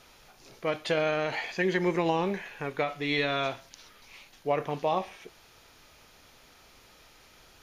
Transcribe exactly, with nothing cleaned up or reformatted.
But uh, things are moving along. I've got the uh, water pump off.